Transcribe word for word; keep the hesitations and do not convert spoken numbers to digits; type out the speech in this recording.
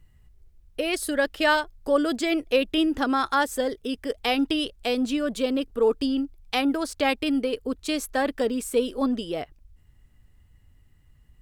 एह् सुरक्खेआ collagen eighteen थमां हासल इक एंटी एंजियोजेनिक प्रोटीन, एंडोस्टैटिन दे उच्चे स्तर करी सेही होंदी ऐ।